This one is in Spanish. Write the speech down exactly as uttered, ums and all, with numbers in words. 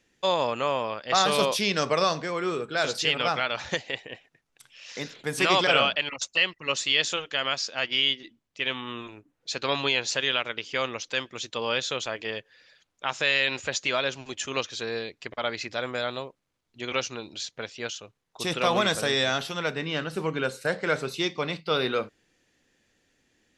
Oh, no, Ah, eso es eso, chino, perdón, qué boludo, eso claro, es sí, es chino, verdad. claro. En- Pensé que, No, pero claro. en los templos y eso, que además allí tienen, se toman muy en serio la religión, los templos y todo eso, o sea que hacen festivales muy chulos que se, que para visitar en verano, yo creo que es, un- es precioso, Che, cultura está muy buena esa diferente. idea, yo no la tenía, no sé por qué, la- ¿sabés que la asocié con esto de los